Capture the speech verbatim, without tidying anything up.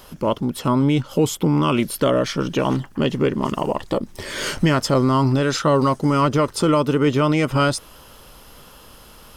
Պատմության մի հոստումնալից դարաշրջան մեջբերման ավարտը։ Միացյալ Նահանգները շարունակում է աջակցել Ադրբեջանի և Հայաստանի